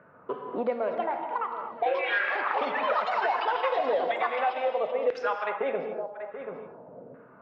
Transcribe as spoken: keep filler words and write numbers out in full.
Eat him up. May not be able to feed himself, but he can.